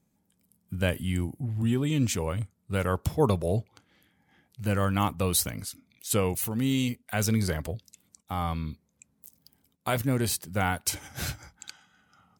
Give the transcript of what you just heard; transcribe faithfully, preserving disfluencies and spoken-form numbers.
that you really enjoy, that are portable, that are not those things. So for me, as an example, um, I've noticed that